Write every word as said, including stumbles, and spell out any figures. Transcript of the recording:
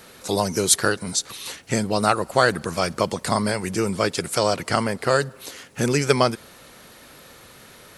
along those curtains. And while not required to provide public comment, we do invite you to fill out a comment card and leave them on the